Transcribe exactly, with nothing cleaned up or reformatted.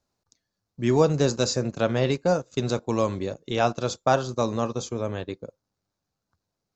Viuen des de Centreamèrica fins a Colòmbia i altres parts del nord de Sud-amèrica.